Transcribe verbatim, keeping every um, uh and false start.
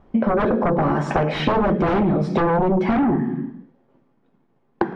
political boss like Sheila Daniels do in town.